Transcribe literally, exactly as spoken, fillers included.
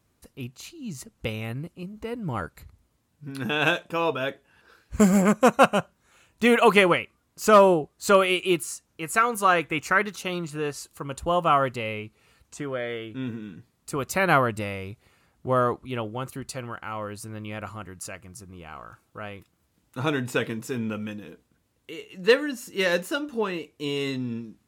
a cheese ban in Denmark. Callback. Dude, okay, wait. So so it, it's it sounds like they tried to change this from a twelve-hour day to a mm-hmm. to a ten-hour day where, you know, one through ten were hours and then you had one hundred seconds in the hour, right? one hundred seconds in the minute. It, there was, yeah, at some point in